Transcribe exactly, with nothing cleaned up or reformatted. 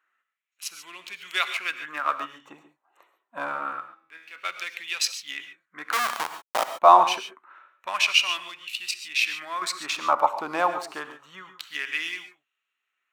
cette volonté d'ouverture et de vulnérabilité, euh, d'être capable d'accueillir ce qui est. Mais comment pas en, pas en cherchant à modifier ce qui est chez moi, ou ce qui est chez ma partenaire, ou ce qu'elle dit, ou qui elle est, ou